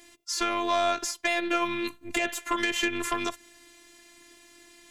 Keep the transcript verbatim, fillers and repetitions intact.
So, uh, Spandom gets permission from the